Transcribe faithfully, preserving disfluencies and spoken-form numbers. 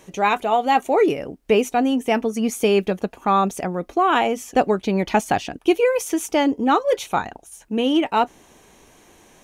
draft all of that for you based on the examples you saved of the prompts and replies that worked in your test session. Give your assistant knowledge files made up